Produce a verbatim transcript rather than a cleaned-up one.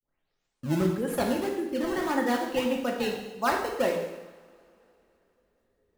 உனக்கு சமீபத்தில் திருமணமானதாக கேள்விப்பட்டேன். வாழ்த்துக்கள்.